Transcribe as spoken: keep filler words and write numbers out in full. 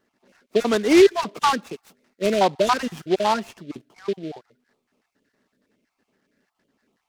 from an evil conscience, and our bodies washed with pure water.